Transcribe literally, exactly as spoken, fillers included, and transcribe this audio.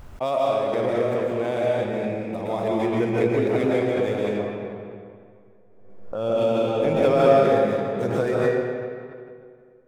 اه جمال فنان طبعا حلو جدا كل حاجه فنيه. آه انت بقى انت ايه